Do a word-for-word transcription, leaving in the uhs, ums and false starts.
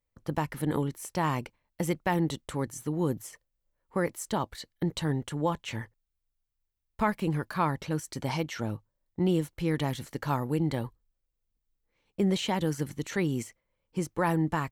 the back of an old stag as it bounded towards the woods, where it stopped and turned to watch her. Parking her car close to the hedgerow, Niamh peered out of the car window. In the shadows of the trees, his brown back